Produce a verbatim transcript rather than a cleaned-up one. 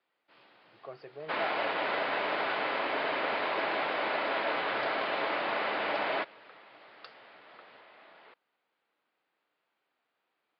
Di conseguenza